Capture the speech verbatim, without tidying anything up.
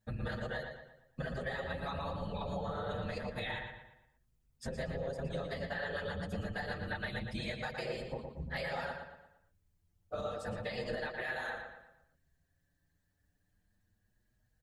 mà tôi ra mà tôi ra ngoài con mua mua mấy con gà xong cái mua xong vô cái người ta làm làm làm người ta làm làm này làm kia ba cái hay đó ờ xong cái người ta đập ra là